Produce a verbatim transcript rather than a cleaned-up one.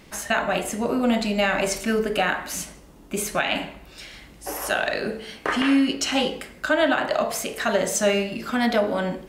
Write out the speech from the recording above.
So that way. So what we want to do now is fill the gaps this way. So if you take kind of like the opposite colours, so you kind of don't want